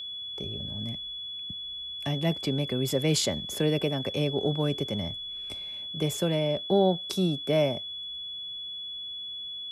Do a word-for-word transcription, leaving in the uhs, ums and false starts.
っていうのをね、I'd like to make a reservation、 それだけなんか英語覚えててね。でそれを聞いて